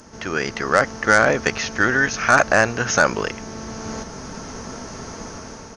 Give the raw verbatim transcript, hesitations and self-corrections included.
to a direct drive extruder's hot end assembly.